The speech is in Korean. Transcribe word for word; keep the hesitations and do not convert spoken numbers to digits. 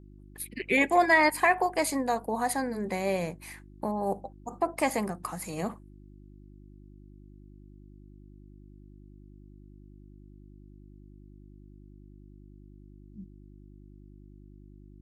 일본에 살고 계신다고 하셨는데, 어, 어떻게 생각하세요?